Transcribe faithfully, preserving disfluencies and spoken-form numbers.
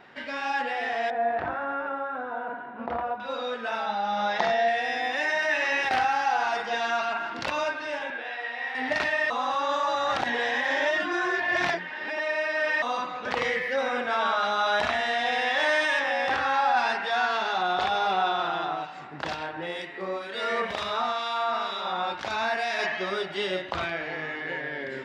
तुझ पर